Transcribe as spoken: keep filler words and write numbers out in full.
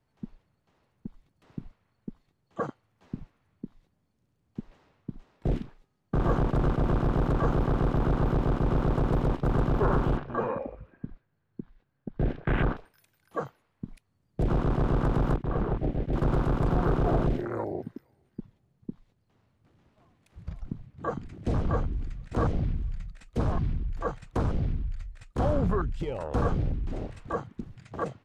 Overkill.